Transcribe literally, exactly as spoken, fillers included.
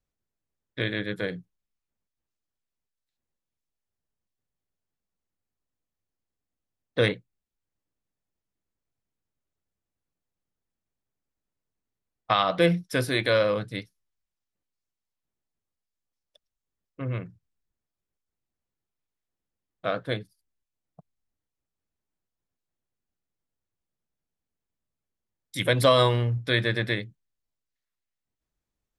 对对对对，对啊，对，这是一个问题。嗯哼，啊，对，几分钟，对对对对，